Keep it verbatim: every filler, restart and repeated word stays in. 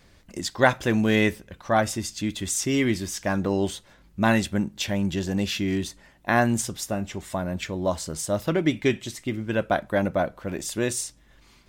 It's grappling with a crisis due to a series of scandals, management changes and issues, and substantial financial losses. So I thought it'd be good just to give you a bit of background about Credit Suisse.